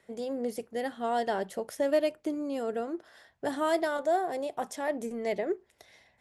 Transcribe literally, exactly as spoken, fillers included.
Dinlediğim müzikleri hala çok severek dinliyorum ve hala da hani açar dinlerim.